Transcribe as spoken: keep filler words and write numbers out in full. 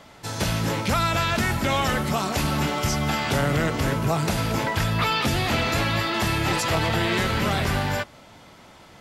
Caught out in dark clouds, let it be black. It's gonna be a bright